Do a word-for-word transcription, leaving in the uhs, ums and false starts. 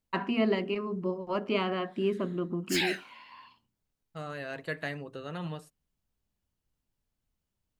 आती अलग है, वो बहुत याद आती है सब लोगों की भी। हाँ यार, क्या टाइम होता था ना, मस्त।